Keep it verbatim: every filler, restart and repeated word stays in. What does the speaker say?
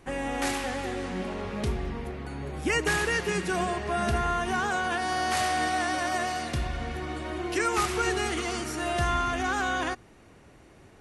ये दर्द जो पराया है क्यों अपने ही से